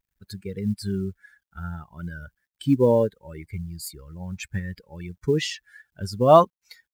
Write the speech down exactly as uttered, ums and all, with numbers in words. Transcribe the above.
to get into uh, on a keyboard, or you can use your launchpad or your push as well.